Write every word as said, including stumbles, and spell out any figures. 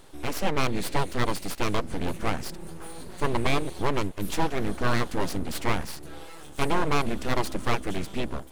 I see a man who still threatens to stand up for the oppressed. From the men, women, and children who cry out to us in distress. I know a man who taught us to fight for these people,